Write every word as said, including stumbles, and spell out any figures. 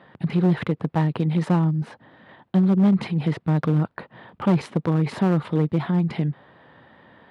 and he lifted the bag in his arms, and lamenting his bad luck, placed the boy sorrowfully behind him.